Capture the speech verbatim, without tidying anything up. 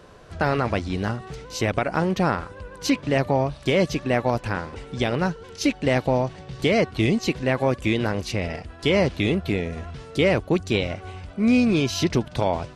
当那么伊呢，写把昂扎，积来个也积来个糖，样呢积来个也短积来个巨囊切，也短短，也古也，年年洗竹头。